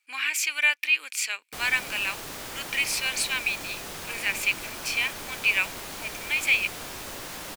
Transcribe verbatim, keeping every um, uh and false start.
महाशिवरात्रि उत्सव वारांगालाव रुद्रेश्वर स्वामीनि रोजासे खुन्थिया मन्दिराव खुंफुंनाय जायो।